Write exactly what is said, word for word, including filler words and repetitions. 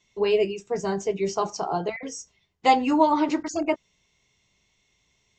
the way that you've presented yourself to others, then you will one hundred percent get